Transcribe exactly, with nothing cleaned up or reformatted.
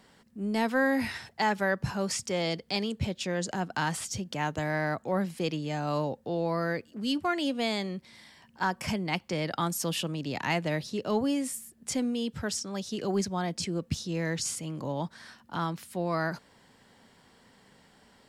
never ever posted any pictures of us together or video, or we weren't even uh, connected on social media either. He always, to me personally, he always wanted to appear single um, for